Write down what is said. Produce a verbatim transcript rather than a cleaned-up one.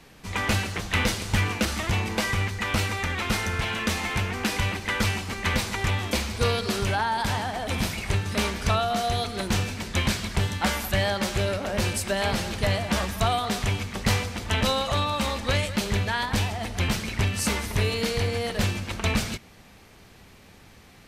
Good life came calling. I felt good, it's spelling California. Oh, great night, so fitting.